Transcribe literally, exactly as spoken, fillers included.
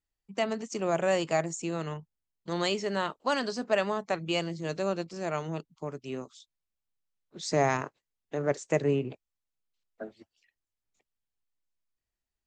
Exactamente si lo va a erradicar, sí o no. No me dice nada. Bueno, entonces esperemos hasta el viernes. Si no te contesto, cerramos el... Por Dios. O sea, me parece terrible.